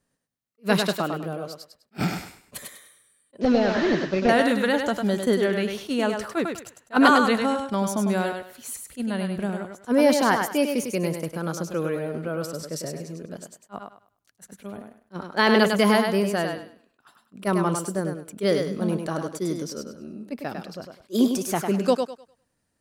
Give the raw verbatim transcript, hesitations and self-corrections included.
I värsta, värsta fall en brödrost. Nej, men jag inte på det. Det här du berättat för mig tidigare och det är helt sjukt. Jag har aldrig hört någon som gör fiskpinnar i en brödrost. Ja, men jag gör så här. Stek fiskpinnar i stekpanna som provar i en brödrost och ska säga vilken som blir bäst. Ja, jag ska prova det. Ja. Nej, men alltså det här det är en så här gammal studentgrej. Man inte hade tid och så bekvämt och så. Det är inte särskilt gott.